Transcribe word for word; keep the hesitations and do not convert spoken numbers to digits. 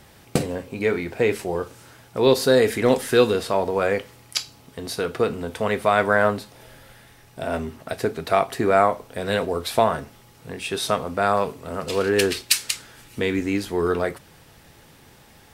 you know, you get what you pay for. I will say, if you don't fill this all the way, instead of putting the twenty-five rounds, um, I took the top two out, and then it works fine. And it's just something about, I don't know what it is. Maybe these were like